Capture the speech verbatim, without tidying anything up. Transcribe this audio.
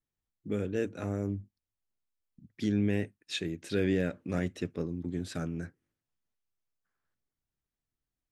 Böyle em, bilme şeyi, trivia night yapalım bugün seninle.